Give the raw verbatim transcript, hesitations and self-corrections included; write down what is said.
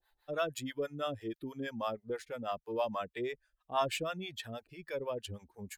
મારા જીવનના હેતુને માર્ગદર્શન આપવા માટે આશાની ઝાંખી કરવા ઝંખું છું.